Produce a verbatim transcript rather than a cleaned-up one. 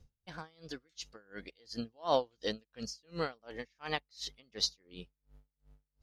Heinz-Richburg is involved in the consumer electronics industry.